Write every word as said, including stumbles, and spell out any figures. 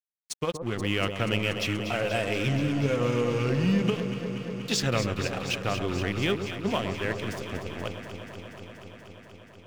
spot where we are coming at you live. Just head on over to Chicago Radio. Come on, you there. Give us the